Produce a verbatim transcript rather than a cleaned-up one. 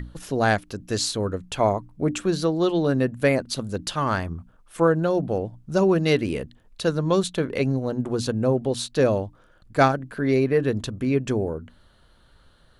Both laughed at this sort of talk, which was a little in advance of the time, for a noble, though an idiot, to the most of England was a noble still, God created and to be adored.